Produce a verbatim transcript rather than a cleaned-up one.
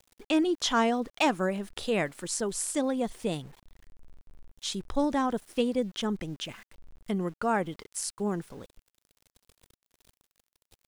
any child ever have cared for so silly a thing? She pulled out a faded jumping jack and regarded it scornfully.